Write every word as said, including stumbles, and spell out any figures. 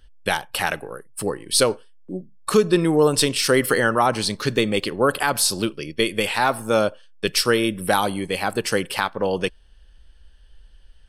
that category for you. So could the New Orleans Saints trade for Aaron Rodgers, and could they make it work? Absolutely. They they have the the trade value. They have the trade capital. They